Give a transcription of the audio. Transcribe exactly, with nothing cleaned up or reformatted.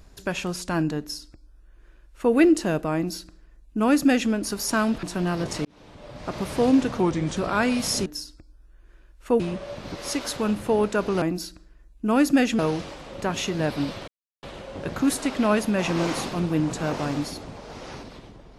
special standards. For wind turbines, noise measurements of sound tonality are performed according to I E C. For six one four double lines, noise measurement eleven. Acoustic noise measurements on wind turbines.